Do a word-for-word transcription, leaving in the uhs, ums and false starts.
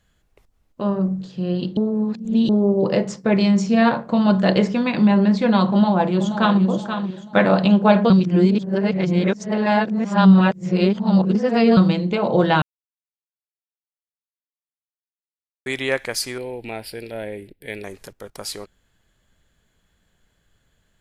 Ok, u- tu experiencia como tal, es que me, me has mencionado como varios campos, pero ¿en cuál podemos lo dirías de género estelar, San Marcel, como dices mente o la... Diría que ha sido más en la, en la interpretación.